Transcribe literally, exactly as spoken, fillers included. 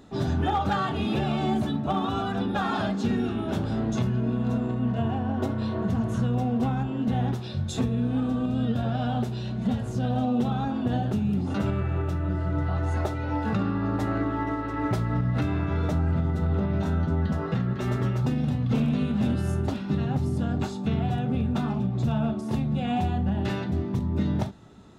Nobody is important but you. True love, that's a wonder. True love, that's a wonder these days. We used to have such very long talks together.